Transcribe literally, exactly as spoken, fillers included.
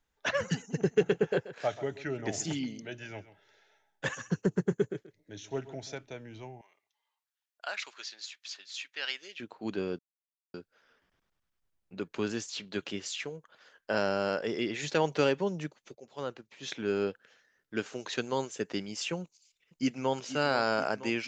Enfin, quoique, non. Si... Mais disons. Mais je trouvais le concept amusant. Ah, je trouve que c'est une, c'est une super idée, du coup, de, de, de poser ce type de questions. Euh, et, et juste avant de te répondre, du coup, pour comprendre un peu plus le, le fonctionnement de cette émission, il demande ça à, à des gens